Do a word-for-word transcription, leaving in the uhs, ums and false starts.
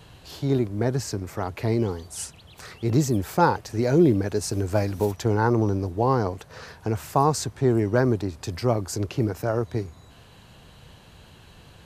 healing medicine for our canines. It is in fact the only medicine available to an animal in the wild and a far superior remedy to drugs and chemotherapy.